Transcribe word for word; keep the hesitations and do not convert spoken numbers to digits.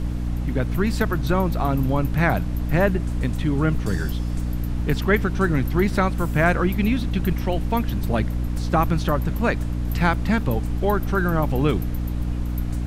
You've got three separate zones on one pad, head and two rim triggers. It's great for triggering three sounds per pad, or you can use it to control functions like stop and start the click, tap tempo, or triggering off a loop.